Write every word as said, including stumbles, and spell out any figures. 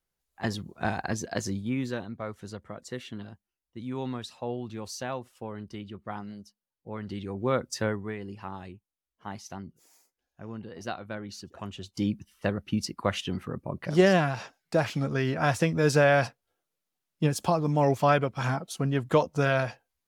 as uh, as as a user and both as a practitioner, that you almost hold yourself or indeed your brand or indeed your work to a really high high standard. I wonder, is that a very subconscious, deep, therapeutic question for a podcast? Yeah, definitely. I think there's a, you know, it's part of the moral fiber perhaps when you've got the